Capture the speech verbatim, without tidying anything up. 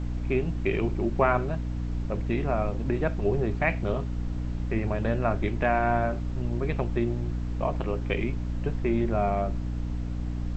khiến Kiệu chủ quan đó, thậm chí là đi dắt mũi người khác nữa. Thì mày nên là kiểm tra mấy cái thông tin đó thật là kỹ trước khi là